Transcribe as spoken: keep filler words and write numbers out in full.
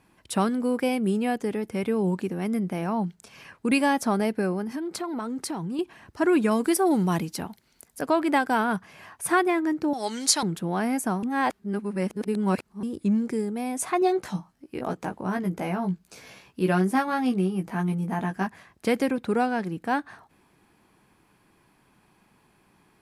전국의 미녀들을 데려오기도 했는데요. 우리가 전에 배운 흥청망청이 바로 여기서 온 말이죠. 거기다가 사냥은 또 엄청 좋아해서 임금의 사냥터였다고 하는데요. 이런 상황이니 당연히 나라가 제대로 돌아가기가